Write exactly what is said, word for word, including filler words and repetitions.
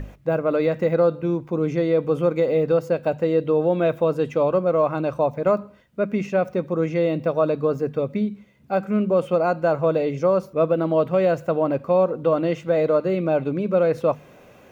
در ولایت هرات دو پروژه بزرگ احداث قطعه دوم فاز چهارم راهن خاف هرات و پیشرفت پروژه انتقال گاز تاپی اکنون با سرعت در حال اجراست و به نمادهای از توان کار، دانش و اراده مردمی برای ساخت